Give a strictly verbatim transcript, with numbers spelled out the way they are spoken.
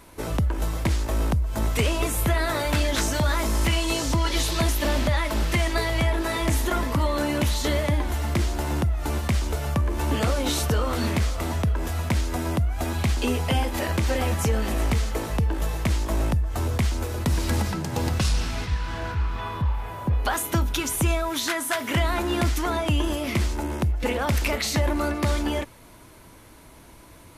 Ты не станешь звать, ты не будешь мной страдать, ты, наверное, с другой уже. Ну и что? И это пройдет. Поступки все уже за гранью твои, прет как Шерман, но не